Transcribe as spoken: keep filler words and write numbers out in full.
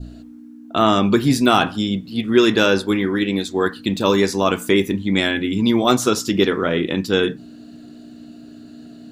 Um, but he's not. He he really does, when you're reading his work, you can tell he has a lot of faith in humanity, and he wants us to get it right and to